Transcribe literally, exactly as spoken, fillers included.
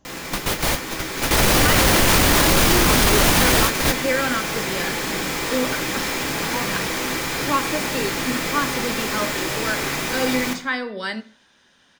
Heteronoxivia, processed food can possibly be healthy, or, oh, you're going to try one